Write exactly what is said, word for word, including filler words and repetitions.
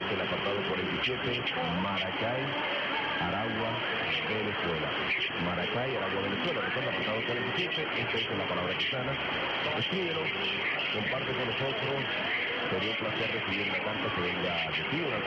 El apartado cuarenta y siete, Maracay, Aragua, Venezuela. Maracay, Aragua, Venezuela. Recuerda, apartado cuarenta y siete, esta es la palabra gitana. Escríbenos, comparte con nosotros. Sería un placer recibir una carta que venga de ti.